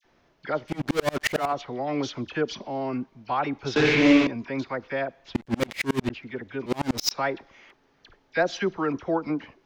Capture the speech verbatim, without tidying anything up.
Got a few good arc shots along with some tips on body positioning and things like that, so you can make sure that you get a good line of sight. That's super important